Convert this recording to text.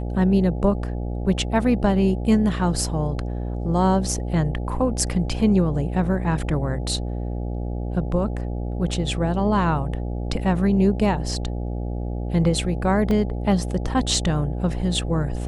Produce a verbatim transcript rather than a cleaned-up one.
I mean a book which everybody in the household loves and quotes continually ever afterwards. A book which is read aloud to every new guest and is regarded as the touchstone of his worth.